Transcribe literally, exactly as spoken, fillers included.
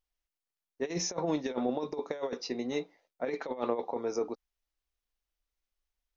Yahise ahungira mu modoka y'abakinnyi ariko abantu bakomeza gusaka.